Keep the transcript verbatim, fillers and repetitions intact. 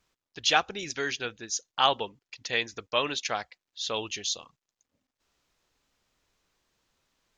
The Japanese version of this album contains the bonus track "Soldier Song".